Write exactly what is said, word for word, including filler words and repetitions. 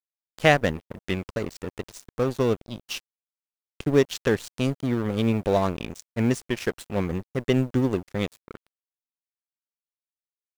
cabin had been placed at the disposal of each, to which their scanty remaining belongings and Miss Bishop's woman had been duly transferred.